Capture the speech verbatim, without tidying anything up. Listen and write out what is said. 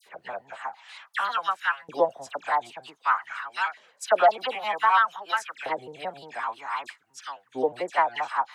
แบบนั้นค่ะก็เรามาฟังดวงของสัปดาห์นี้กันดีกว่านะคะว่าสัปดาห์นี้เป็นยังไงบ้างเพราะว่าสัปดาห์นี้เนี่ยมีดาวย้ายถึงสองดวงด้วยกันนะคะ